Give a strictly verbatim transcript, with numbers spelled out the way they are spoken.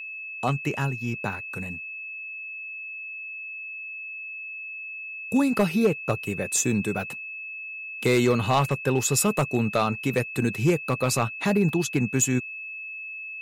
Antti L J Pääkkönen. Kuinka hiekkakivet syntyvät? Keijon haastattelussa Satakuntaan kivettynyt hiekkakasa hädin tuskin pysyy